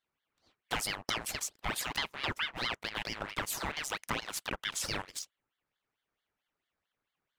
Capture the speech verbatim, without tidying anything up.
Es entonces posible evaluar de las limitaciones de tales proporciones.